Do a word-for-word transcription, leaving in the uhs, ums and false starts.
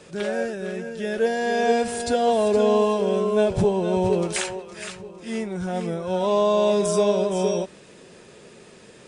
گرفتار و نپرس این همه آزار